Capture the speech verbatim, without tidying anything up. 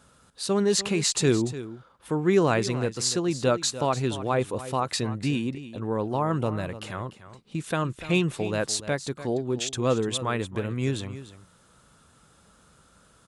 So in this case too, for realizing that the silly ducks thought his wife a fox indeed, and were alarmed on that account, he found painful that spectacle which to others might have been amusing.